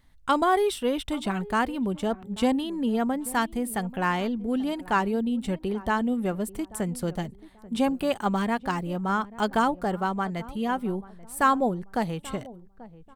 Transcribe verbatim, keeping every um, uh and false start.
અમારી શ્રેષ્ઠ જાણકારી મુજબ, જનીન નિયમન સાથે સંકળાયેલ બુલિયન કાર્યોની જટિલતાનું વ્યવસ્થિત સંશોધન, જેમ કે અમારા કાર્યમાં અગાઉ કરવામાં નથી આવ્યું, સામૉલ કહે છે.